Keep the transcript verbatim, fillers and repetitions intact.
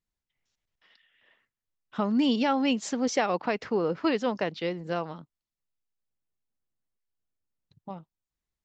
好腻，要命，吃不下，我快吐了，会有这种感觉，你知道吗？哇，